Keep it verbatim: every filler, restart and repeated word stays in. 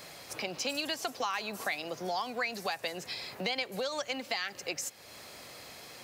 continue to supply Ukraine with long-range weapons, then it will, in fact, extend